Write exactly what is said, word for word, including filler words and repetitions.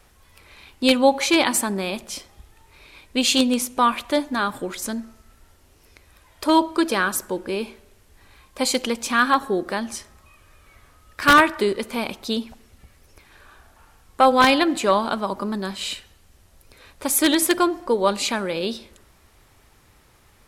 Níor bhóg sé as an néit, bhí sí ní spáirte ná chórsan. Tóg go deas bógaí, tá siad le teatha thógailt, cardú a the aici. Ba bhailam deo a bhágam anis. Tá sulas agam go bhfuil se ré.